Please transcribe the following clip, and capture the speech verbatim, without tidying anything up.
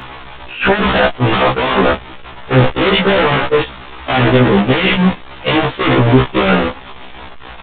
Júlia Isabela, com três garotas, fazendo o mesmo em um segundo plano.